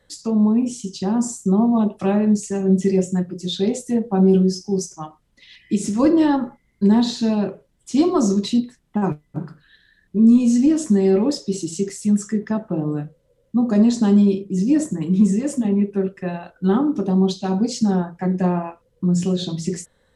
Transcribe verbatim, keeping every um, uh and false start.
что мы сейчас снова отправимся в интересное путешествие по миру искусства. И сегодня наша тема звучит так. Неизвестные росписи Сикстинской капеллы. Ну, конечно, они известны, неизвестны они только нам, потому что обычно, когда мы слышим